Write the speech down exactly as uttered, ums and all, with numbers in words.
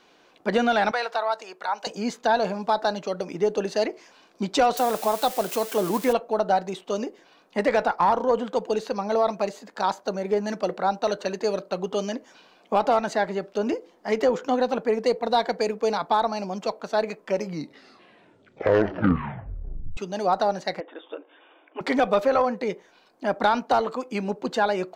పద్దెనిమిది వందల ఎనభైల తర్వాత ఈ ప్రాంతం ఈ స్థాయిలో హిమపాతాన్ని చూడడం ఇదే తొలిసారి. నిత్యావసరాల కొరత పలు చోట్ల లూటీలకు కూడా దారితీస్తోంది. అయితే గత ఆరు రోజులతో పోలిస్తే మంగళవారం పరిస్థితి కాస్త మెరుగైందని, పలు ప్రాంతాల్లో చలి తీవ్రత తగ్గుతోందని వాతావరణ శాఖ చెప్తోంది. అయితే ఉష్ణోగ్రతలు పెరిగితే ఇప్పటిదాకా పెరిగిపోయిన అపారమైన మంచు ఒక్కసారిగా కరిగి ఉందని వాతావరణ శాఖ హెచ్చరిస్తుంది. ముఖ్యంగా బఫెలో వంటి ప్రాంతాలకు ఈ ముప్పు చాలా ఎక్కువ.